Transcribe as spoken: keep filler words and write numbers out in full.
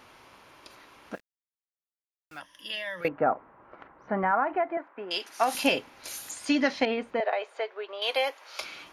Here we go. So now I got this bead. Okay, see the phase that I said we needed?